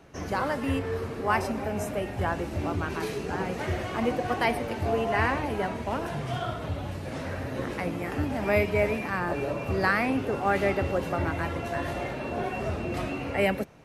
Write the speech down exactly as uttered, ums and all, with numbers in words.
Jollibee, Washington State Jollibee po mga kapitbahay. Andito po tayo sa Tequila. Ayan po. Ayan. We're getting a line to order the food po mga kapitbahay. Ayan po.